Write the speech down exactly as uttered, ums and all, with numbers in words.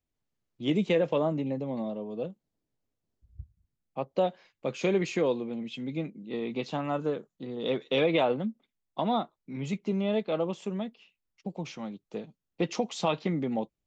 Yedi kere falan dinledim onu arabada. Hatta bak şöyle bir şey oldu benim için. Bir gün e, geçenlerde e, ev- eve geldim. Ama müzik dinleyerek araba sürmek çok hoşuma gitti. Ve çok sakin bir mod.